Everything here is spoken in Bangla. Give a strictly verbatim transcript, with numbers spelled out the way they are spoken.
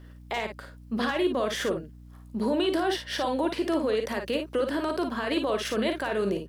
এক, ভারী বর্ষণ। ভূমিধস সংগঠিত হয়ে থাকে প্রধানত ভারী বর্ষণের কারণে।